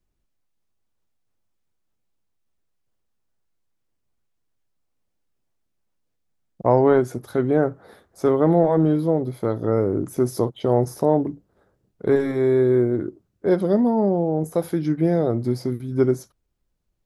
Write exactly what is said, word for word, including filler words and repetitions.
Ah ouais, c'est très bien. C'est vraiment amusant de faire euh, ces sorties ensemble. Et, et vraiment, ça fait du bien de se vider l'esprit.